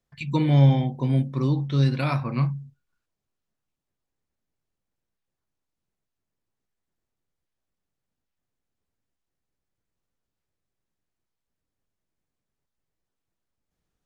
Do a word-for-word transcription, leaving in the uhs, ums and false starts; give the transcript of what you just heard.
aquí como, como un producto de trabajo, ¿no?